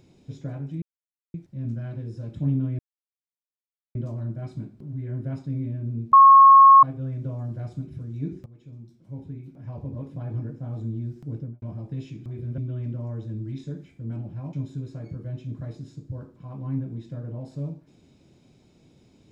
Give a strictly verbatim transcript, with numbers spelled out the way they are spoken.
strategy, and that is a twenty million dollars investment. We are investing in five billion dollars investment for youth, which will hopefully help about five hundred thousand youth with their mental health issues. We've invested one million dollars in research for mental health, suicide prevention crisis support hotline that we started also.